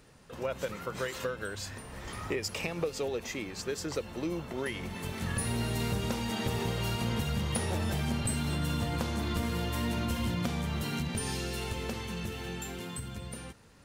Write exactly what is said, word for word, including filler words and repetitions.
Weapon for great burgers is Cambozola cheese. This is a blue brie.